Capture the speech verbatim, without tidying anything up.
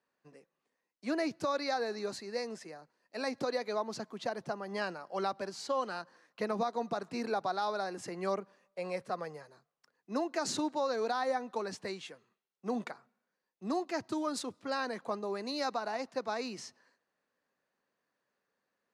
Y una historia de diosidencia es la historia que vamos a escuchar esta mañana, o la persona que nos va a compartir la palabra del Señor en esta mañana. Nunca supo de Bryan College, nunca. Nunca estuvo en sus planes cuando venía para este país